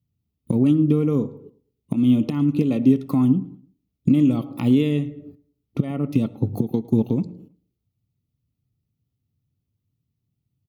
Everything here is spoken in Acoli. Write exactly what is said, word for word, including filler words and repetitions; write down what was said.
Owiny dolo omiyo tam ki ladit kony ni lok aye twero tyeko kuko kuko.